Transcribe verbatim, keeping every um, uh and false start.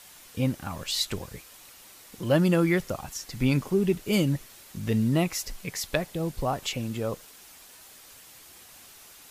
in our story. Let me know your thoughts to be included in the next Expecto Plot Changeo